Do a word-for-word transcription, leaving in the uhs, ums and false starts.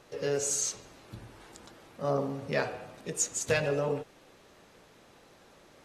is, um, yeah, it's standalone.